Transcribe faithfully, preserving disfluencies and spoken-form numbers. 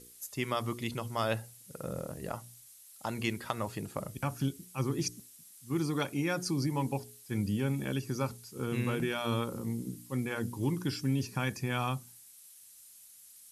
das Thema wirklich nochmal äh, ja, angehen kann auf jeden Fall. Ja, also ich würde sogar eher zu Simon Boch tendieren, ehrlich gesagt, äh, mhm. weil der ähm, von der Grundgeschwindigkeit her